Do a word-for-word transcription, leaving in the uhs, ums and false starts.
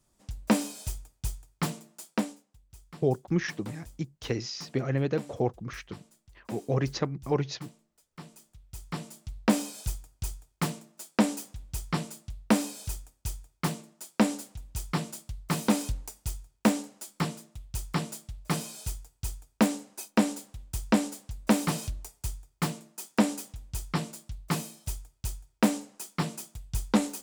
Korkmuştum ya. İlk kez bir animeden korkmuştum. O Oriçam, Oriçam